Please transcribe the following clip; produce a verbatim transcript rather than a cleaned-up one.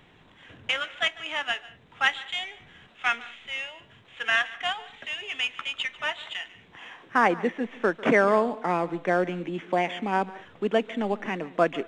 It looks like we have a question from Sue Samasco. Sue, you may state your question. Hi, this is for Carol uh, regarding the flash mob. We'd like to know what kind of budget